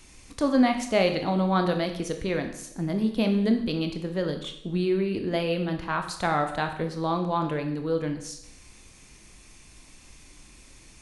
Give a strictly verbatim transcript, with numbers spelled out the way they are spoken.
Till the next day did Onawandah make his appearance, and then he came limping into the village, weary, lame, and half-starved after his long wandering in the wilderness.